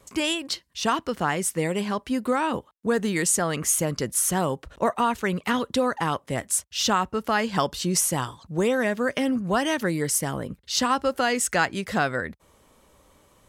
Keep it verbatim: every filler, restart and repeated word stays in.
stage. Shopify's there to help you grow. Whether you're selling scented soap or offering outdoor outfits, Shopify helps you sell. Wherever and whatever you're selling, Shopify's got you covered.